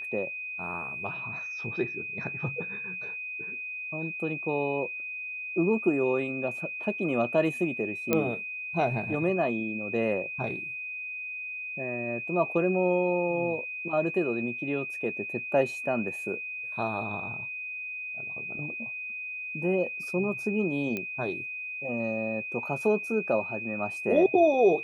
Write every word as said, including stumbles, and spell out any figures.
くて。ああ、まあ、そうですよね。本当にこう、動く要因がさ多岐にわたりすぎてるし、うん、はいはいはい、読めないので、はい、えっと、まあ、これも、うん、まあ、ある程度で見切りをつけて撤退したんです。はあ、なるほど、なるほど。で、その次に、はい、えっと、仮想通貨を始めまして。おお、